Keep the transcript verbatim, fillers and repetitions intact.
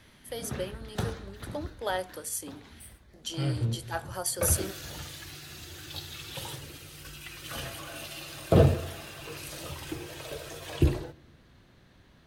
Fez bem um nível muito completo, assim, de uhum. de estar com o raciocínio.